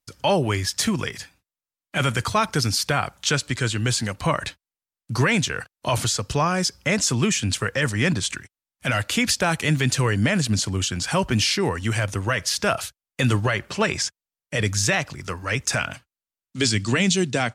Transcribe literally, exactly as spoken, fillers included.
is always too late, and that the clock doesn't stop just because you're missing a part. Grainger offers supplies and solutions for every industry, and our KeepStock inventory management solutions help ensure you have the right stuff in the right place at exactly the right time. Visit Grainger dot